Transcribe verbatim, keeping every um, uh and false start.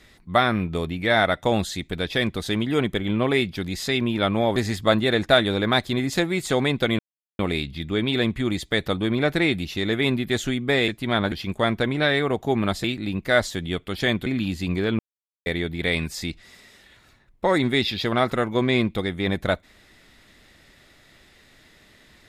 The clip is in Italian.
Bando di gara Consip da centosei milioni per il noleggio di seimila nuove. Si sbandiera il taglio delle macchine di servizio, aumentano i noleggi, duemila in più rispetto al duemilatredici, e le vendite su eBay settimana di cinquantamila euro, come una sei l'incasso di ottocento di leasing del aereo di Renzi. Poi invece c'è un altro argomento che viene trattato.